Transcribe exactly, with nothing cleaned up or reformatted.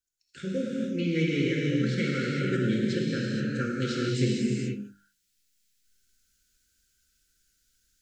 เขาก็มีไอเดียผมก็แชร์มาให้มันมีเช่นกันในชีวิตจริง